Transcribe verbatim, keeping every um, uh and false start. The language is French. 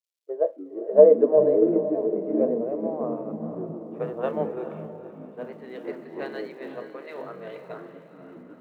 J'allais te demander une question, mais tu allais vraiment, euh, tu allais vraiment bug. J'allais te dire, est-ce que c'est un animé japonais ou américain?